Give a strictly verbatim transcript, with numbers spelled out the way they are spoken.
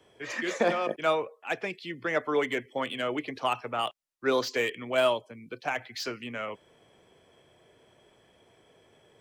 It's good stuff. You know, I think you bring up a really good point. You know, we can talk about real estate and wealth and the tactics of, you know